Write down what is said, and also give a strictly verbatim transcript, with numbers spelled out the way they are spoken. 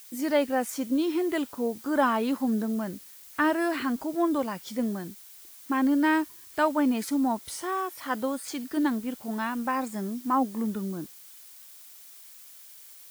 जिरायग्रा सीटनि हेन्डेलखौ गोरायै हमदोंमोन आरो हांखौ बन्द लाखिदोंमोन, मानोना दावबायनाय समाव फिसा साद' सीट गोनां बिरखंआ बारजों मावग्लुंदोंमोन।